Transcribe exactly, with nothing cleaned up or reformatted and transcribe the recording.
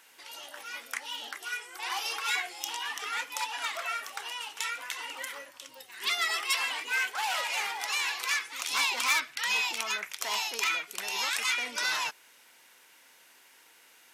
Makes it hard looking on the bare feet, look, you know, there's lots of stones on it.